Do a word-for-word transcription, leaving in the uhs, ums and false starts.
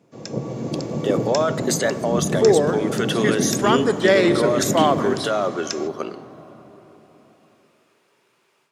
Der Ort ist ein Ausgangspunkt für Touristen, die den Gorski Kotar besuchen.